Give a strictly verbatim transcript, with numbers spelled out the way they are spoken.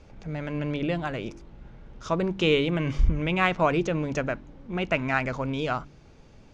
ทำไมมันมันมีเรื่องอะไรอีกเขาเป็นเกย์ที่มันมันไม่ง่ายพอที่จะมึงจะแบบไม่แต่งงานกับคนนี้เหรอ